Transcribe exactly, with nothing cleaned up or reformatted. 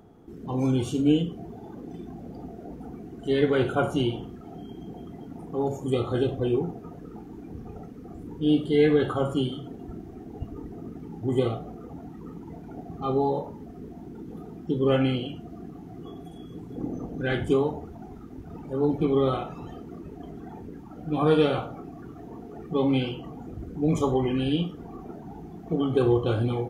Among the Shimi, Jerry by Karti, our Fuja Kajapayu, E. K. by Karti, Buja, our Tiburani, Rajo, Evo Tibura, Maharaja, Romi, Mungsabulini, Ubul Devota, you know.